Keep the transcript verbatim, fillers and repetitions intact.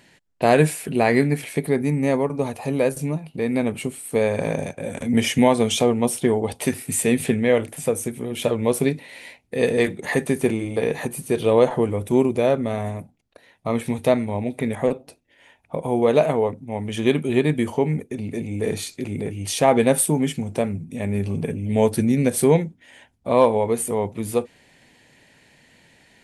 تعرف اللي عاجبني في الفكرة دي إن هي برضه هتحل أزمة، لأن أنا بشوف آه، مش معظم الشعب المصري، هو تسعين في المية ولا تسعة وتسعين في المية من الشعب المصري آه، حتة ال... حتة الروائح والعطور ده ما هو مش مهتم. هو ممكن يحط، هو لا هو هو مش غير غير اللي بيخم ال... ال... ال- الشعب نفسه مش مهتم، يعني ال- المواطنين نفسهم. اه هو بس هو بالظبط